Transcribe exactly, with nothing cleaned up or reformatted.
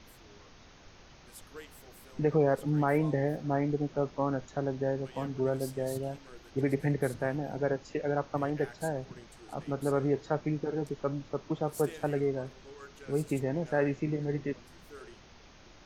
देखो यार, माइंड है, माइंड में कब कौन अच्छा लग जाएगा कौन बुरा लग जाएगा, ये भी डिपेंड करता है ना। अगर अच्छे अगर आपका माइंड अच्छा है, आप मतलब अभी अच्छा फील कर रहे हो, तो सब सब कुछ आपको अच्छा लगेगा। वही चीज है ना, शायद इसीलिए मेडिटेट